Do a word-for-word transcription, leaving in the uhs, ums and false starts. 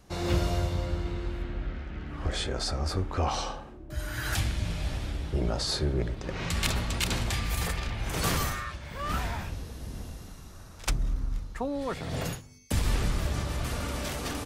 星を探そうか。今すぐにで。出去。